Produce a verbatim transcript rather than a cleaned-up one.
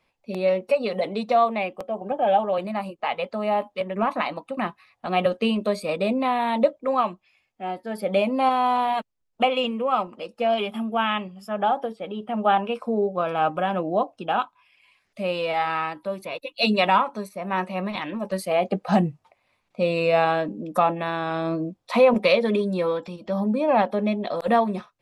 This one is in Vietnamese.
Thì, ờ, cái dự định đi châu Âu này của tôi cũng rất là lâu rồi, nên là hiện tại để tôi, a, để note lại một chút nào. Ờ, ngày đầu tiên tôi sẽ đến, a, Đức, đúng không? Ờ, tôi sẽ đến, a, Berlin, đúng không? Để chơi, để tham quan. Sau đó tôi sẽ đi tham quan cái khu gọi là Brandenburg gì đó. Thì, à, tôi sẽ check in ở đó, tôi sẽ mang theo máy ảnh và tôi sẽ chụp hình. Thì, ờ, còn, ờ, thấy ông kể tôi đi nhiều thì tôi không biết là tôi nên ở đâu nhỉ?